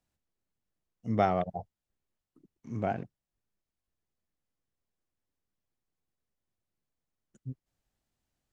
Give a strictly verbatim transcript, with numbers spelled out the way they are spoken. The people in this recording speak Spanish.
Va, va, va. Vale.